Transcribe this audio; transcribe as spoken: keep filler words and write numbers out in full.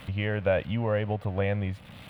here that you were able to land these